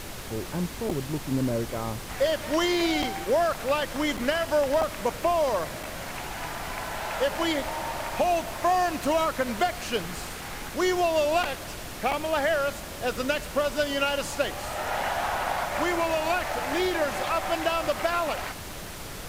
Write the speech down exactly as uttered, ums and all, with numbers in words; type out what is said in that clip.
and forward-looking America. If we work like we've never worked before, if we hold firm to our convictions, we will elect Kamala Harris as the next president of the United States. We will elect leaders up and down the ballot